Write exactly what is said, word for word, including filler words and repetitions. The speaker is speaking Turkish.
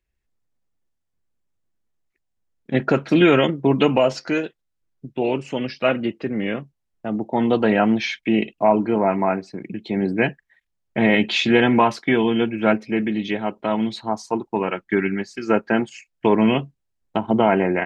E, katılıyorum. Burada baskı doğru sonuçlar getirmiyor. Yani bu konuda da yanlış bir algı var maalesef ülkemizde. E, kişilerin baskı yoluyla düzeltilebileceği, hatta bunun hastalık olarak görülmesi zaten sorunu daha da alevlendirir.